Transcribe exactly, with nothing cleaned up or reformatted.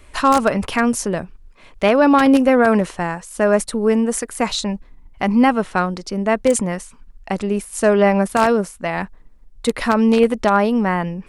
Carver and Councillor. They were minding their own affairs so as to win the succession, and never found it in their business, at least so long as I was there, to come near the dying man.